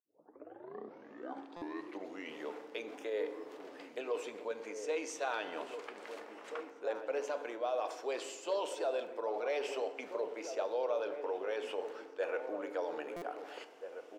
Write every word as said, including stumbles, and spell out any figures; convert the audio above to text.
Trujillo, en que en los cincuenta y seis años la empresa privada fue socia del progreso y propiciadora del progreso de República Dominicana.